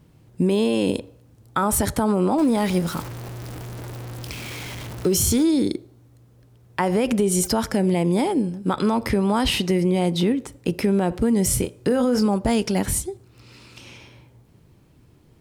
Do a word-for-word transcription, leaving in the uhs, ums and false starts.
Mais à un certain moment, on y arrivera. Aussi, avec des histoires comme la mienne, maintenant que moi, je suis devenue adulte et que ma peau ne s'est heureusement pas éclaircie,